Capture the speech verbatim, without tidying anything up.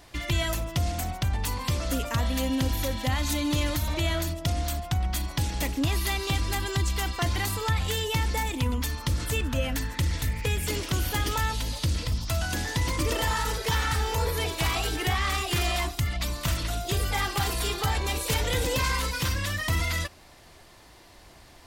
пел, и оглянуться даже не успел. Так незаметно внучка подросла, и я дарю тебе песенку сама. Громко музыка играет, и с тобой сегодня все друзья.